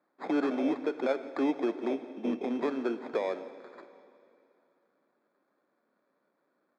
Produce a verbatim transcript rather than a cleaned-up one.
If you release the clutch too quickly, the engine will stall.